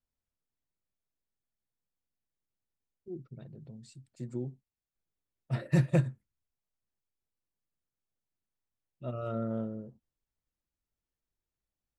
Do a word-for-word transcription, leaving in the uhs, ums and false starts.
吐出来的东西，蜘蛛。呃，